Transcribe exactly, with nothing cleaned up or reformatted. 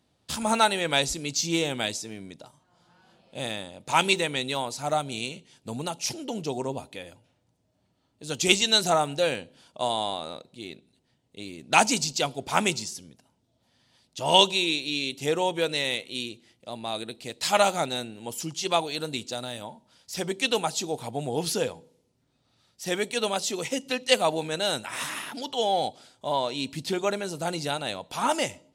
참 하나님의 말씀이 지혜의 말씀입니다. 예, 밤이 되면요 사람이 너무나 충동적으로 바뀌어요. 그래서 죄 짓는 사람들 어, 이, 이, 낮에 짓지 않고 밤에 짓습니다. 저기 이 대로변에 이 막 이렇게 타락하는 뭐 술집하고 이런 데 있잖아요. 새벽기도 마치고 가보면 없어요. 새벽기도 마치고 해 뜰 때 가보면은 아무도 어, 이 비틀거리면서 다니지 않아요. 밤에